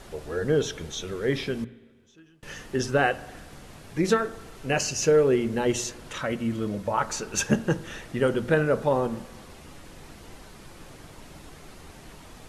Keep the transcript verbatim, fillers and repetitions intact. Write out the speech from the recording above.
awareness, consideration, is that these aren't necessarily nice, tidy little boxes. You know, depending upon